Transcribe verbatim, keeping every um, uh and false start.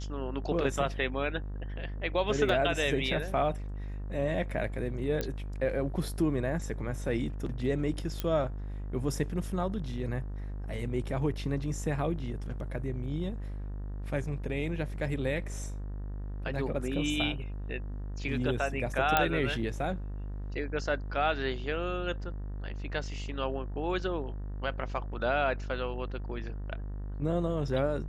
no, no completar a semana. É igual você da academia, né? Falta. É, cara, academia é, é o costume, né? Você começa a ir todo dia, é meio que sua... Eu vou sempre no final do dia, né? Aí é meio que a rotina de encerrar o dia. Tu vai pra academia, faz um treino, já fica relax, vai dar aquela descansada. Fica cansado em casa, toda a energia, né? Sabe? Chega cansado de casa, janta, aí fica assistindo alguma coisa ou vai pra faculdade, faz outra coisa, cara? Não, não, já